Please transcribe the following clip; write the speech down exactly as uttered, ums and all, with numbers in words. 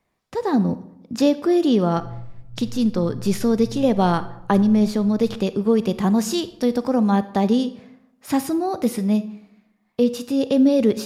ただあの jQuery はきちんと実装できればアニメーションもできて動いて楽しいというところもあったり、サス もですね、エイチティーエムエル